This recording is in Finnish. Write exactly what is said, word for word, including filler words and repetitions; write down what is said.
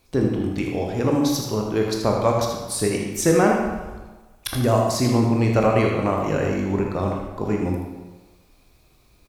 tuntiohjelmassa tuhatyhdeksänsataakaksikymmentäseitsemän. Ja silloin kun niitä radiokanavia ei juurikaan kovin monta